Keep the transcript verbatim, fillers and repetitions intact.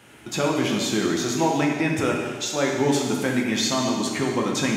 The television series is not linked into Slade Wilson defending his son that was killed by the team.